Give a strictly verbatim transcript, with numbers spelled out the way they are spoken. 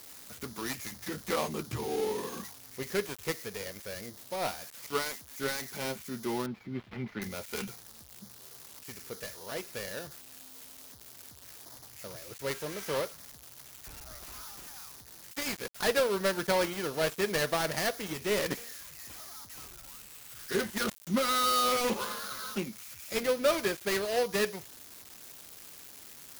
at the breach and kick down the door. We could just kick the damn thing, but... Drag, drag pass-through door and choose entry method. Should have put that right there. Alright, let's wait for him to throw it. Jesus, I don't remember telling you to rush in there, but I'm happy you did. If you smell... And you'll notice they were all dead before...